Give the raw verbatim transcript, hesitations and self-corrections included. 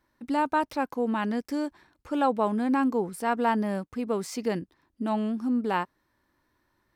बिब्ला बाथ्राखौ मानोथो फोलावबावनो नांगौ जाब्लानो फैबावसिगोन नं होमब्ला.